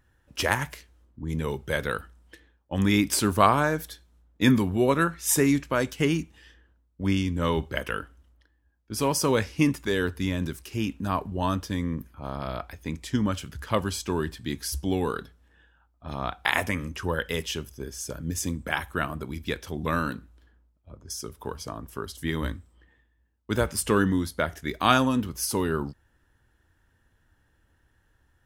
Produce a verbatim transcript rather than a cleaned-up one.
Jack, we know better. Only eight survived. In the water, saved by Kate, we know better. There's also a hint there at the end of Kate not wanting, uh, I think, too much of the cover story to be explored, uh, adding to our itch of this uh, missing background that we've yet to learn. Uh, this is, of course, on first viewing. With that, the story moves back to the island with Sawyer